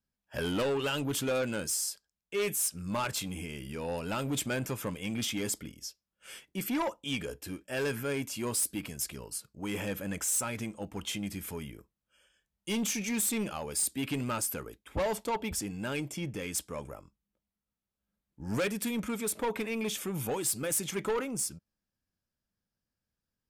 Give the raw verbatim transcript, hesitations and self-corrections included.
Hello language learners, it's Marcin here, your language mentor from English Yes Please. If you're eager to elevate your speaking skills, we have an exciting opportunity for you. Introducing our Speaking Mastery twelve Topics in ninety days program. Ready to improve your spoken English through voice message recordings?